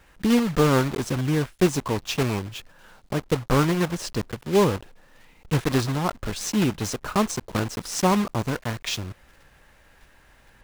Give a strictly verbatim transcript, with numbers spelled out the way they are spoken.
Being burned is a mere physical change, like the burning of a stick of wood, if it is not perceived as a consequence of some other action.